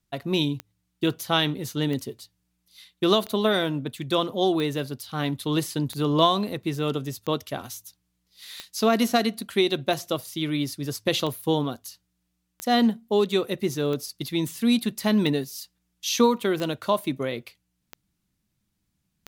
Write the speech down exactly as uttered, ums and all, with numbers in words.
like me, your time is limited. You love to learn, but you don't always have the time to listen to the long episode of this podcast. So I decided to create a best-of series with a special format. ten audio episodes between three to ten minutes, shorter than a coffee break.